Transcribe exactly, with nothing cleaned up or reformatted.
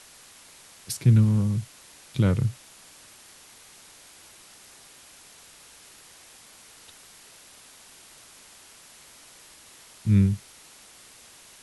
Es que no, claro. Mm,